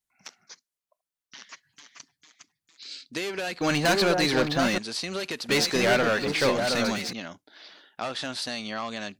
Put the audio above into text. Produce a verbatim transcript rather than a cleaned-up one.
Dave, like, when he talks about these reptilians, it seems like it's basically out of our control. The same way, you know, Alex Jones saying you're all gonna